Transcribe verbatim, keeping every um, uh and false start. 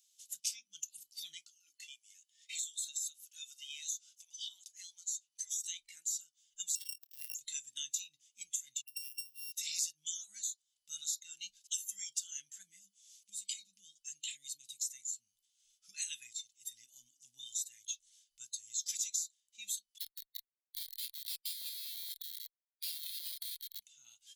For treatment of chronic leukemia, he's also suffered over the years from heart ailments, prostate cancer, and was for COVID nineteen in twenty twenty. To his admirers, Berlusconi, a three-time premier, was a capable and charismatic statesman who elevated Italy on the world stage. But to his critics, he was a power